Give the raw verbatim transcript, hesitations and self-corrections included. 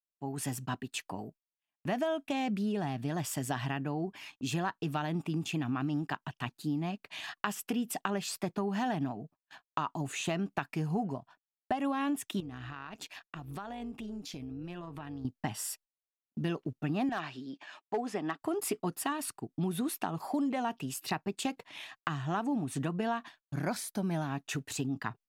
pouze s babičkou. Ve velké bílé vile se zahradou žila i Valentínčina maminka a tatínek a strýc Aleš s tetou Helenou. A ovšem taky Hugo, peruánský naháč a Valentínčin milovaný pes. Byl úplně nahý, pouze na konci ocásku mu zůstal chundelatý střapeček a hlavu mu zdobila roztomilá čupřinka.